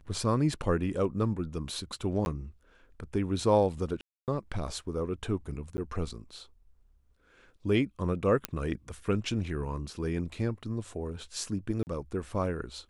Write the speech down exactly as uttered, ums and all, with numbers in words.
Bressani's party outnumbered them six to one, but they resolved that it should not pass without a token of their presence. Late on a dark night, the French and Hurons lay encamped in the forest, sleeping about their fires.